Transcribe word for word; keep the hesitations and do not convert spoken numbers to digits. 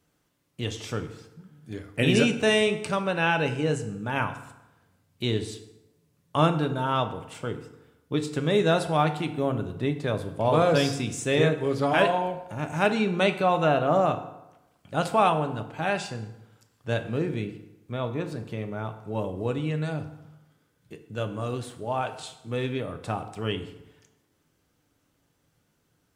is truth. Yeah. Anything coming out of his mouth is undeniable truth. Which to me, that's why I keep going to the details of all Plus, the things he said. It was all. How, how do you make all that up? That's why when The Passion, that movie, Mel Gibson came out, well, what do you know? The most watched movie, or top three.